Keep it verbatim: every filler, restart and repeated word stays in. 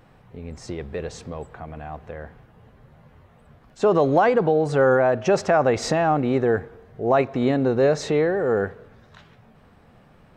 You can see a bit of smoke coming out there. So the lightables are uh, just how they sound. You either light the end of this here or